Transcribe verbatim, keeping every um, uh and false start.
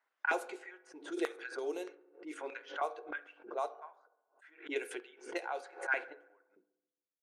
Aufgeführt sind zudem Personen, die von der Stadt Mönchengladbach für ihre Verdienste ausgezeichnet wurden.